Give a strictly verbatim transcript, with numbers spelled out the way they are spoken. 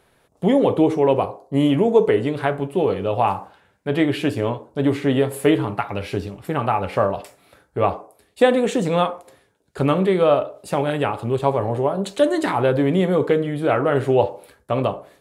不用我多说了吧？你如果北京还不作为的话，那这个事情那就是一件非常大的事情了，非常大的事儿了，对吧？现在这个事情呢，可能这个像我刚才讲，很多小粉红说真的假的，对不对？你也没有根据，就在这乱说等等。